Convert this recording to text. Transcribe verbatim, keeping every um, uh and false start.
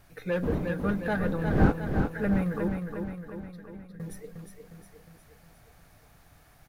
Club Volta Redonda Flamengo.